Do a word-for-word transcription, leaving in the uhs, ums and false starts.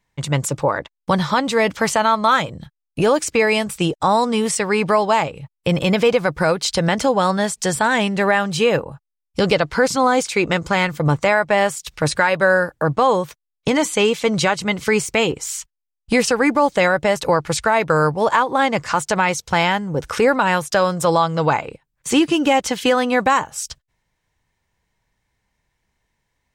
management support, one hundred percent online. You'll experience the all-new Cerebral Way, an innovative approach to mental wellness designed around you. You'll get a personalized treatment plan from a therapist, prescriber, or both in a safe and judgment-free space. Your Cerebral therapist or prescriber will outline a customized plan with clear milestones along the way, so you can get to feeling your best.